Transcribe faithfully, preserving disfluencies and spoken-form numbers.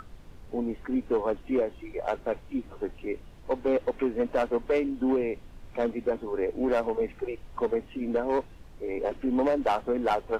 un iscritto qualsiasi al partito, perché ho, be- ho presentato ben due candidature, una come, iscritto, come sindaco eh, al primo mandato e l'altra